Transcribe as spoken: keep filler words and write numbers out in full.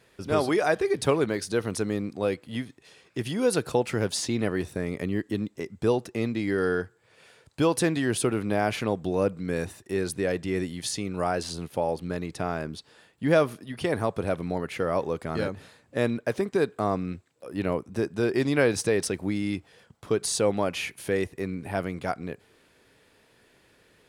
No, we. I think it totally makes a difference. I mean, like you, if you as a culture have seen everything, and you're in, it built into your, built into your sort of national blood myth is the idea that you've seen rises and falls many times. You have, you can't help but have a more mature outlook on yeah. it. And I think that, um, you know, the the in the United States, like we put so much faith in having gotten it